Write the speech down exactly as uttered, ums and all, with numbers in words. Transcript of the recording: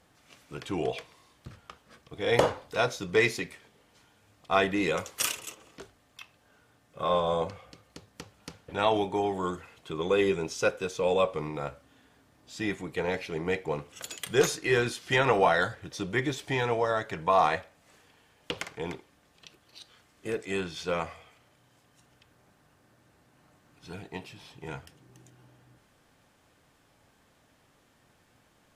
the tool. Okay, that's the basic idea. Uh, now we'll go over to the lathe and set this all up and uh, see if we can actually make one. This is piano wire. It's the biggest piano wire I could buy, and it is uh, is that inches? Yeah.